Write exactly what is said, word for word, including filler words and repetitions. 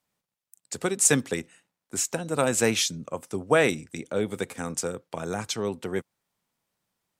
To put it simply, the standardization of the way the over-the-counter bilateral derivative